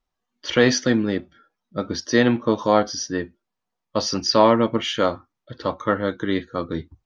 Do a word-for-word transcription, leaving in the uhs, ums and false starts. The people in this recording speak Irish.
Tréaslaím libh agus déanam comhghairdeas libh as an sár obair seo atá curtha gríochagaí.